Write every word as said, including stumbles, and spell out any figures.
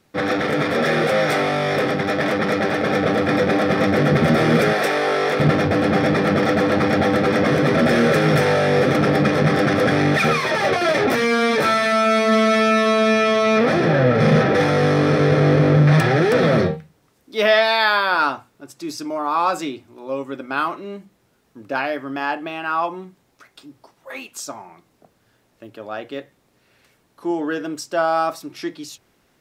Yeah! Let's do some more Ozzy. A little Over the Mountain from Diary of a Madman album. Freaking great song. Think you'll like it. Cool rhythm stuff, some tricky